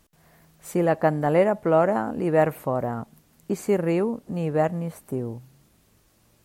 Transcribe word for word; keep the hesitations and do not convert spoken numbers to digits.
Si la Candelera plora, l'hivern fora, i si riu, ni hivern ni estiu.